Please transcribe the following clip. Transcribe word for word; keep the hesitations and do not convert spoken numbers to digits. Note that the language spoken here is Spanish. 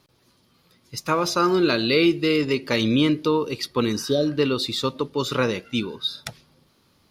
Está basado en la ley de decaimiento exponencial de los isótopos radiactivos.